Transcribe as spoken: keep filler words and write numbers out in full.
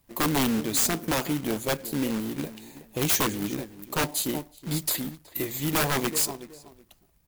communes de Sainte-Marie-de-Vatimesnil, Richeville, Cantier, Guitry et Villers-en-Vexin.